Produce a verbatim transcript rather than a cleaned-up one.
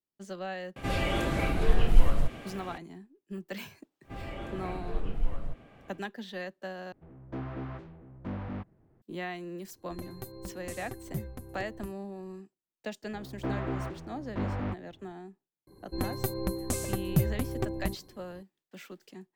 вызывает узнавание внутри. Но, однако же, это я не вспомню свои реакции. Поэтому то, что нам смешно или не смешно, зависит, наверное, от нас. И зависит от качества шутки.